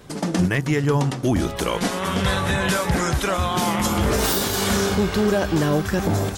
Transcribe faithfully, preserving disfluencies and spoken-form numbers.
Nedjeljom ujutro. Nedjeljom ujutro. Kultura, nauka,